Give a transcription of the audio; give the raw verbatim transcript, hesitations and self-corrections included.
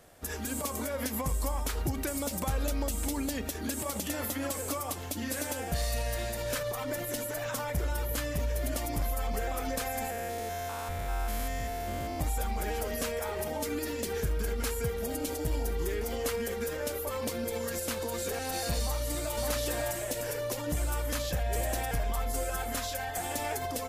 Li pas vrai vivre encore, ou t'es mettre bail les modes pour lui, li pas bien vie encore, yeah. Pas métisser avec la vie, yo moi femme relais. C'est moi joli à pour lui, demain c'est pour vous, yeah, yeah. Des femmes mourir sous conseil. Manzou la vie chère, connais la vie chère, Manzou la vie chère.